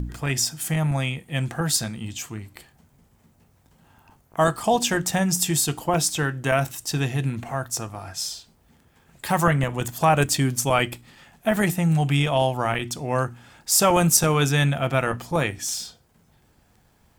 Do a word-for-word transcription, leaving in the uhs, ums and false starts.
place family in person each week. Our culture tends to sequester death to the hidden parts of us, covering it with platitudes like, everything will be all right, or so-and-so is in a better place.